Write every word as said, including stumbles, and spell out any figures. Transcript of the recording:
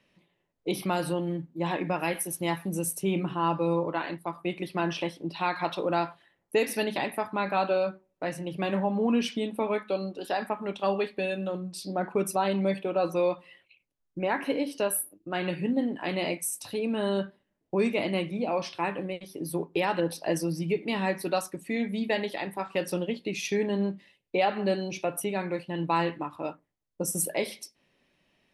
ich mal so ein, ja, überreiztes Nervensystem habe oder einfach wirklich mal einen schlechten Tag hatte oder selbst wenn ich einfach mal gerade, weiß ich nicht, meine Hormone spielen verrückt und ich einfach nur traurig bin und mal kurz weinen möchte oder so, merke ich, dass meine Hündin eine extreme ruhige Energie ausstrahlt und mich so erdet. Also sie gibt mir halt so das Gefühl, wie wenn ich einfach jetzt so einen richtig schönen, erdenden Spaziergang durch einen Wald mache. Das ist echt